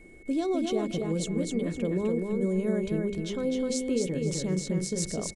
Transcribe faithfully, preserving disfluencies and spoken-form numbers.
The Yellow Jacket was written after long familiarity with the Chinese theater in San Francisco.